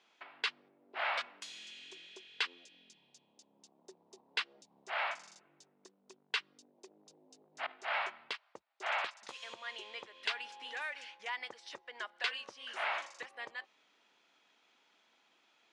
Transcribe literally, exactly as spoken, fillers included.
Money, nigga, dirty feet. Dirty. Y'all niggas tripping off thirty G's. That's not nothing.